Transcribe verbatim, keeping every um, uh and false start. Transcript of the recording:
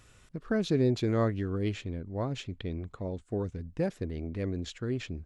The president's inauguration at Washington called forth a deafening demonstration.